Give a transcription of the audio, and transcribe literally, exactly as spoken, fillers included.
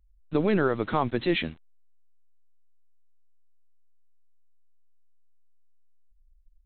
The winner of a competition.